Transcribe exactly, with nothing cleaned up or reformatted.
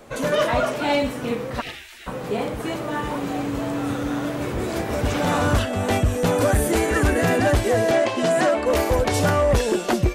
I can't give get it,